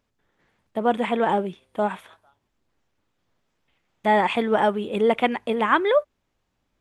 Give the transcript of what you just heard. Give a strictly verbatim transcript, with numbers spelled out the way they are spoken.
ده برضو حلو قوي، تحفة. ده حلو قوي اللي كان اللي عامله.